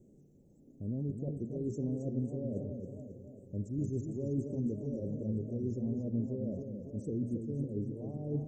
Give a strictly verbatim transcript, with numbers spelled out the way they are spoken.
And then we kept the days of unleavened bread. And Jesus rose from the dead on the days of unleavened bread. And so he became a live